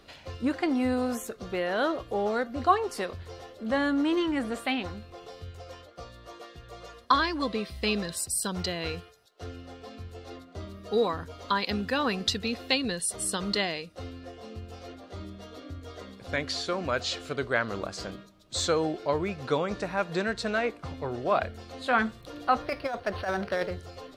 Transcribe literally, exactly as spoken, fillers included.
You can use will or be going to. The meaning is the same. I will be famous someday. Or, I am going to be famous someday. Thanks so much for the grammar lesson. So, are we going to have dinner tonight, or what? Sure. I'll pick you up at seven thirty.